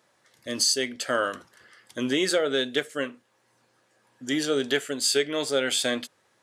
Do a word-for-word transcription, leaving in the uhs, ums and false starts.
and sig term. And these are the different these are the different signals that are sent